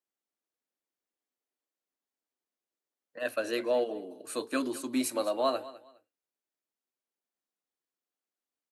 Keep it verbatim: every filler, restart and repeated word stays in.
É, fazer igual o Soteldo subir em cima da bola.